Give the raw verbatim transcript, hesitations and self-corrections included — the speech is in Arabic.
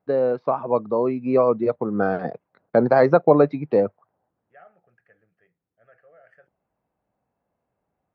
صاحبك ده يجي يقعد ياكل معاك، كانت عايزاك والله تيجي تاكل.